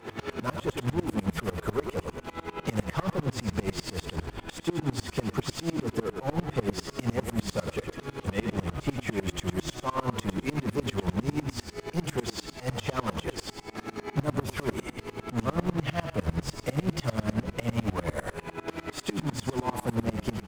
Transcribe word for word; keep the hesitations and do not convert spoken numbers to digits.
not just moving through a curriculum. In a competency-based system, students can proceed at their own pace in every subject, enabling teachers to respond to individual needs, interests, and challenges. Number three, learning happens anytime, anywhere. Students will often make